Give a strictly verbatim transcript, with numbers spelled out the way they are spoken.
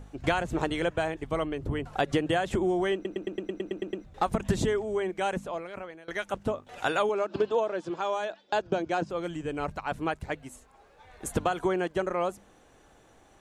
gaaris maxaan igala baahan development weyn ajendayaasha ugu weyn afarta shay ugu weyn gaaris oo laga rabo in laga qabto al-awwal horta mid u horeysa maxaa waaye aad baan gaaris uga liidanaa horta caafimaadka xaqiis isbitaalka weyna general